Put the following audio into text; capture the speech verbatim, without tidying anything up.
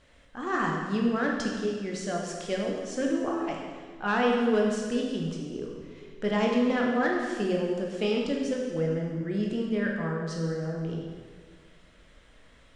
Ah, you want to get yourselves killed? So do I. I who am speaking to you. But I do not want to feel the phantoms of women wreathing their arms around me.